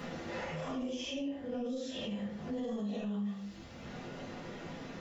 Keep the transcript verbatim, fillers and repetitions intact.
Включи русские мелодрамы.